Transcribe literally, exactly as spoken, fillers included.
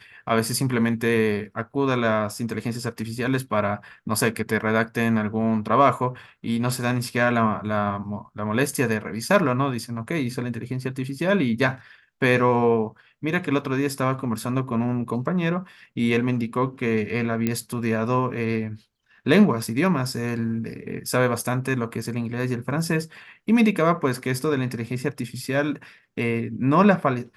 A veces simplemente acude a las inteligencias artificiales para, no sé, que te redacten algún trabajo y no se da ni siquiera la, la, mo- la molestia de revisarlo, ¿no? Dicen, ok, hizo la inteligencia artificial y ya. Pero mira que el otro día estaba conversando con un compañero y él me indicó que él había estudiado eh, lenguas, idiomas. Él eh, sabe bastante lo que es el inglés y el francés y me indicaba pues que esto de la inteligencia artificial eh, no la